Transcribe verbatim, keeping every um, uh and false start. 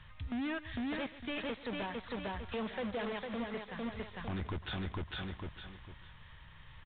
Mieux rester et se battre. Et en fait, derrière ça, c'est ça. On écoute, on écoute, on écoute, on écoute.